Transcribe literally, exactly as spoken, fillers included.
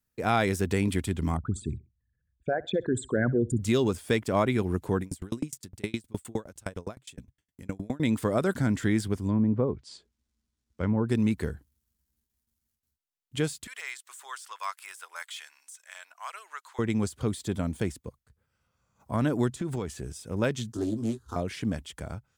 A I is a danger to democracy. Fact-checkers scrambled to deal with faked audio recordings released days before a tight election, in a warning for other countries with looming votes. By Morgan Meeker. Just two days before Slovakia's elections, an auto recording was posted on Facebook. On it were two voices, allegedly Michal Šimečka,